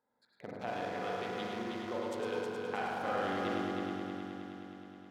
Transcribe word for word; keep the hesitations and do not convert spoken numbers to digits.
competitive. I think you've got to have very